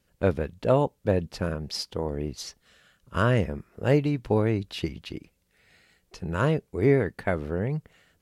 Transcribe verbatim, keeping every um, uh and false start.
of adult bedtime stories. I am Lady Boy Gigi. Tonight we are covering